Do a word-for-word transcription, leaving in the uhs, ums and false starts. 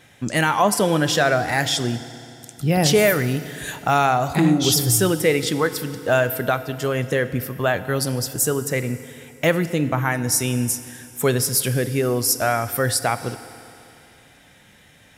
And I also want to shout out Ashley yes. Cherry, uh, who Ashley. was facilitating. She works for, uh, for Doctor Joy in Therapy for Black Girls and was facilitating everything behind the scenes for the Sisterhood Heals uh, first stop